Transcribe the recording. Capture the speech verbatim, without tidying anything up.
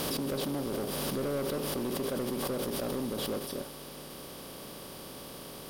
ezintasuna dugu, gero dator politikarekiko herritarren desuertzea.